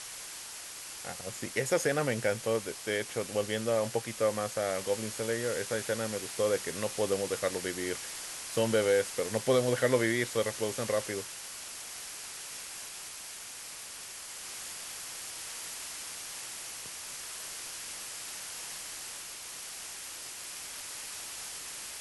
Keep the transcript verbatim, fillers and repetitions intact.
Ah, sí, esa escena me encantó. De, de hecho, volviendo a un poquito más a Goblin Slayer, esa escena me gustó de que no podemos dejarlo vivir. Son bebés, pero no podemos dejarlo vivir, se reproducen rápido.